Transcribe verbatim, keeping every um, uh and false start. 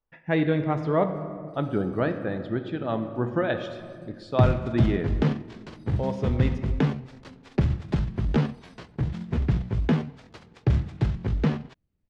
How are you doing, Pastor Rod? I'm doing great, thanks, Richard. I'm refreshed, excited for the year. Awesome, me too.